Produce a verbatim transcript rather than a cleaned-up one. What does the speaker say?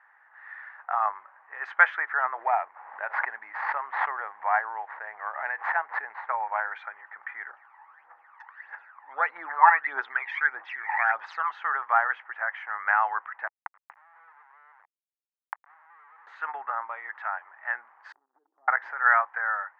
Um, especially if you're on the web. That's going to be some sort of viral thing or an attempt to install a virus on your computer. What you want to do is make sure that you have some sort of virus protection or malware protection symbol down by your time. And products that are out there are